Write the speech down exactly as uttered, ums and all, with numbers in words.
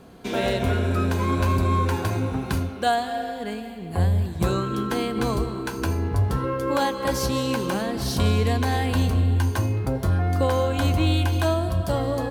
誰が呼んでも私は知らない恋人と